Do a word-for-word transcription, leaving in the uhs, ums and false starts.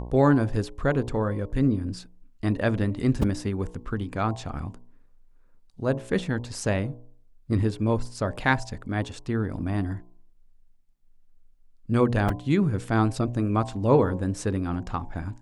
born of his predatory opinions and evident intimacy with the pretty godchild, led Fisher to say, in his most sarcastic magisterial manner, "No doubt you have found something much lower than sitting on a top hat."